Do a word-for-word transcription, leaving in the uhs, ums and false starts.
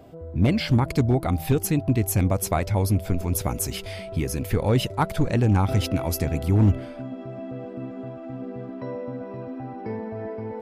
Mensch Magdeburg am vierzehnten Dezember zweitausendfünfundzwanzig. Hier sind für euch aktuelle Nachrichten aus der Region.